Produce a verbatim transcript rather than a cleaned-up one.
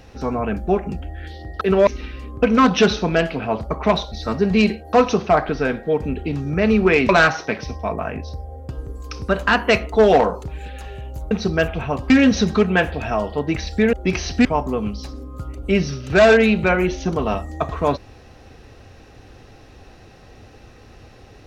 are not important. In all, but not just for mental health, across concerns. Indeed, cultural factors are important in many ways, all aspects of our lives. But at their core, of mental health, experience of good mental health, or the experience, the experience problems, is very, very similar across